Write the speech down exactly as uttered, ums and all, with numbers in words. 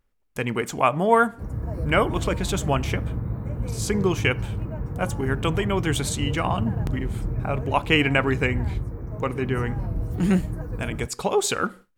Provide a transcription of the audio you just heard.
Then he waits a while more. No, looks like it's just one ship. Single ship. That's weird. Don't they know there's a siege on? We've had a blockade and everything. What are they doing? Then it gets closer.